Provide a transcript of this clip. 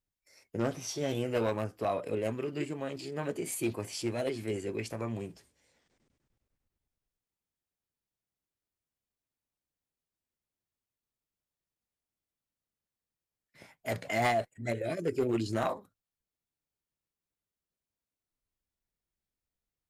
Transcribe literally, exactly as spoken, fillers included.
Eu não assisti ainda o Ama atual. Eu lembro do Jumanji de noventa e cinco, eu assisti várias vezes, eu gostava muito. É, é melhor do que o original?